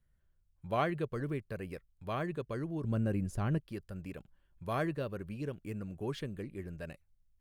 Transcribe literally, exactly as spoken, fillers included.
வாழ்க பழுவேட்டரையர் வாழ்க பழுவூர் மன்னரின் சாணக்ய தந்திரம் வாழ்க அவர் வீரம் என்னும் கோஷங்கள் எழுந்தன.